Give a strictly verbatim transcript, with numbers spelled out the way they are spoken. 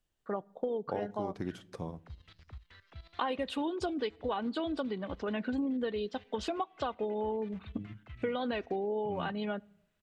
그렇고, 어, 그거 그래서, 되게 좋다. 아, 이게 좋은 점도 있고 안 좋은 점도 있는 것 같아요. 왜냐면 교수님들이 자꾸 술 먹자고 음, 불러내고 음, 아니면